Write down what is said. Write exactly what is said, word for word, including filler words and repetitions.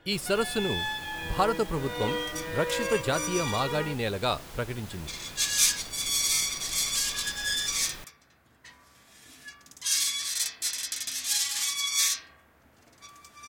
ఈ సరస్సును భారత ప్రభుత్వం రక్షిత జాతీయ మాగాడి నేలగా ప్రకటించింది.